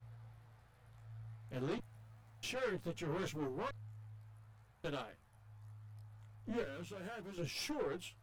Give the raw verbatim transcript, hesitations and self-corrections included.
At least assurance that your horse will run, said I. Yes, I have his assurance